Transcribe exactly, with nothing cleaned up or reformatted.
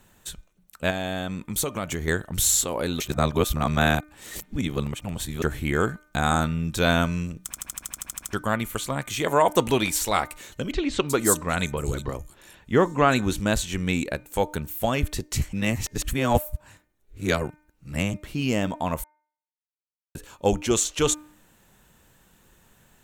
Um, I'm so glad you're here. I'm so I love Dalgus and I'm uh, we will much you're here and um, your granny for slack. Is she ever off the bloody slack? Let me tell you something about your granny, by the way, bro. Your granny was messaging me at fucking five to ten twelve here nine p m on a. Oh, just just.